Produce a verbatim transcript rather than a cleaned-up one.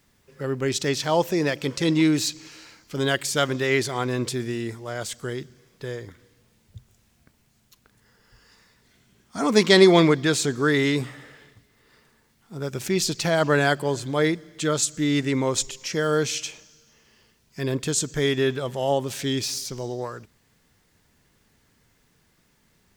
Everybody stays healthy, and that continues for the next seven days on into the last great day. I don't think anyone would disagree that the Feast of Tabernacles might just be the most cherished and anticipated of all the feasts of the Lord.